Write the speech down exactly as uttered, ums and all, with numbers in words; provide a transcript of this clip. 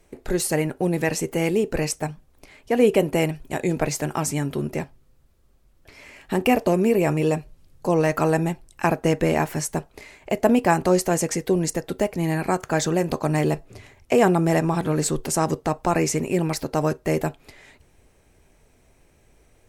Brysselin Université Librestä ja liikenteen ja ympäristön asiantuntija. Hän kertoo Mirjamille, kollegallemme R T P F:stä, että mikään toistaiseksi tunnistettu tekninen ratkaisu lentokoneille ei anna meille mahdollisuutta saavuttaa Pariisin ilmastotavoitteita,